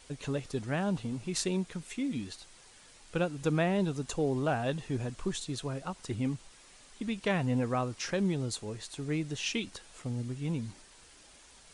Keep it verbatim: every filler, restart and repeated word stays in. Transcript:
had collected round him, he seemed confused, but at the demand of the tall lad who had pushed his way up to him, he began in a rather tremulous voice to read the sheet from the beginning.